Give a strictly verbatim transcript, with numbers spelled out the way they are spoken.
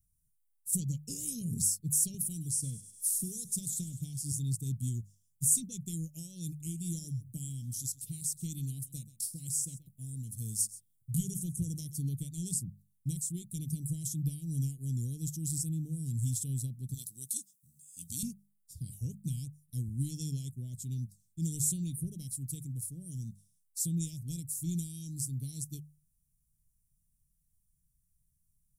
for the Oilers. It's so fun to say. Four touchdown passes in his debut. It seemed like they were all in eighty-yard bombs just cascading off that tricep arm of his. Beautiful quarterback to look at. Now listen, next week going to come crashing down. We're not wearing the Oilers jerseys anymore, and he shows up looking like a rookie? Maybe. I hope not. I really like watching him. You know, there's so many quarterbacks who were taken before him, and so many athletic phenoms and guys that